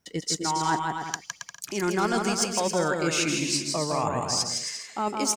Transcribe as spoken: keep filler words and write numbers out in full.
It's not, you know, none of these other issues arise. Um, is